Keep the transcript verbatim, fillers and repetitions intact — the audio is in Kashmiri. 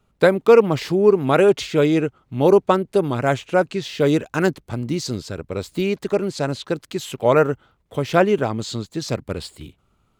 تٔمۍ کٔر مشہوٗر مرٲٹھۍ شٲعر موروپنت تہٕ مہاراشٹرا کِس شٲعر اننت پھندی سنٛز سرپرستی تہٕ کٔرٕن سنسکرت کِس سکالر خوشحالی رام سنٛز تہِ سرپرستی۔